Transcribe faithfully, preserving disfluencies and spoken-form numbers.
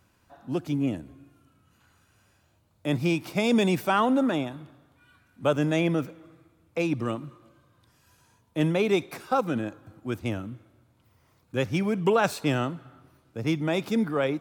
looking in. And he came and he found a man by the name of Abram and made a covenant with him that he would bless him, that he'd make him great,